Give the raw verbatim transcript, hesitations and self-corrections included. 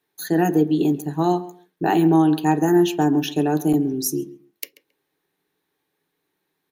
خرد بی انتها و اعمال کردنش بر مشکلات امروزی